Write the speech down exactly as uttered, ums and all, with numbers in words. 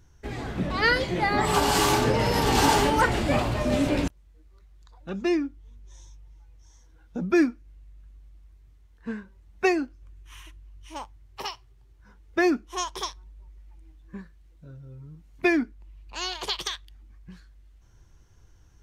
A boo. A boo. Boo. Boo. Uh, boo.